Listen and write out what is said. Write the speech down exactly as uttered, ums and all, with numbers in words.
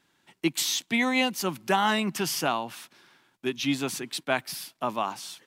experience of dying to self that Jesus expects of us.